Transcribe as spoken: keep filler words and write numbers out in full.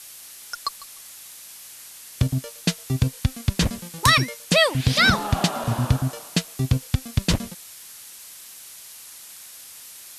One, two, go!